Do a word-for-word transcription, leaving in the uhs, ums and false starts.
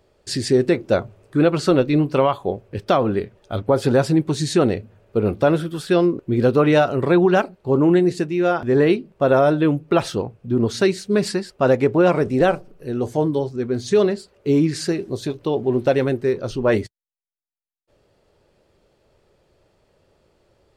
Si se detecta que una persona tiene un trabajo estable, al cual se le hacen imposiciones, pero está en una situación migratoria regular, con una iniciativa de ley para darle un plazo de unos seis meses para que pueda retirar eh, los fondos de pensiones e irse, ¿no es cierto?, voluntariamente a su país.